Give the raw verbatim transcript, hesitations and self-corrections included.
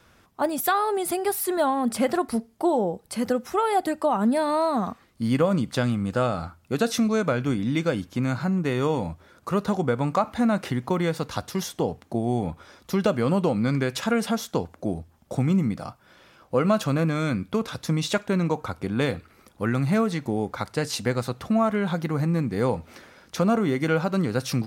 아니 싸움이 생겼으면 제대로 붙고 제대로 풀어야 될 거 아니야. 이런 입장입니다. 여자친구의 말도 일리가 있기는 한데요. 그렇다고 매번 카페나 길거리에서 다툴 수도 없고 둘 다 면허도 없는데 차를 살 수도 없고 고민입니다. 얼마 전에는 또 다툼이 시작되는 것 같길래 얼른 헤어지고 각자 집에 가서 통화를 하기로 했는데요. 전화로 얘기를 하던 여자친구가